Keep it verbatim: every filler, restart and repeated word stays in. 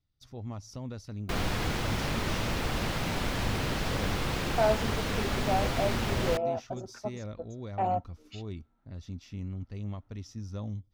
Transformação dessa linguagem. Deixou de ser, ou ela nunca foi, a gente não tem uma precisão